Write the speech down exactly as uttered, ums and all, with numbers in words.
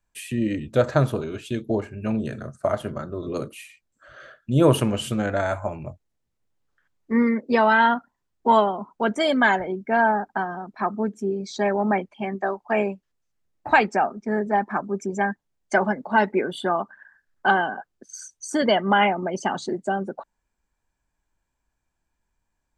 去在探索游戏过程中也能发现蛮多的乐趣。你有什么室内的爱好吗？嗯，有啊，我我自己买了一个呃跑步机，所以我每天都会快走，就是在跑步机上走很快，比如说呃四点 mile 每小时这样子